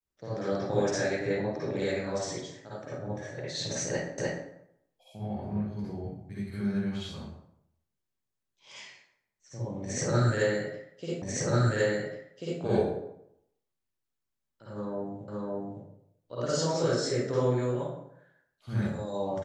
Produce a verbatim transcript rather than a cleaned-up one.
どんどんどんどん効率上げて、もっと売り上げ伸ばしていきたいなって思ってたりしますね。はあ、なるほど。勉強になりました。そうなんですよ。なので、結構、なので、結はい。構、あの、あの、私もそうですし、同業の、はい。あの、